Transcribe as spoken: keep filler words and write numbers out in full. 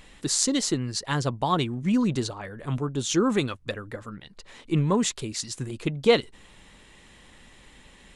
The citizens as a body really desired and were deserving of better government. In most cases, they could get it.